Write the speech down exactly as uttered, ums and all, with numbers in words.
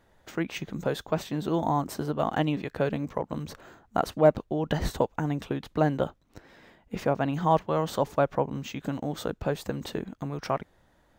For each you can post questions or answers about any of your coding problems, that's web or desktop, and includes Blender. If you have any hardware or software problems, you can also post them too, and we'll try to